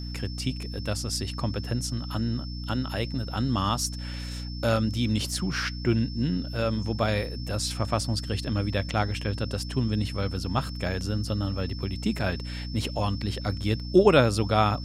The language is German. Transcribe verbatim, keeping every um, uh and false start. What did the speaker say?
Kritik, dass es sich Kompetenzen an, aneignet, anmaßt, ähm, die ihm nicht zustünden, ähm, wobei das Verfassungsgericht immer wieder klargestellt hat, das tun wir nicht, weil wir so machtgeil sind, sondern weil die Politik halt nicht ordentlich agiert oder sogar